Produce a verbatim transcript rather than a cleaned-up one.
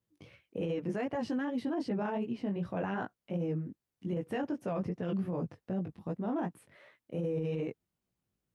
וזו הייתה השנה הראשונה שבה ראיתי שאני יכולה לייצר תוצאות יותר גבוהות, בהרבה פחות מאמץ.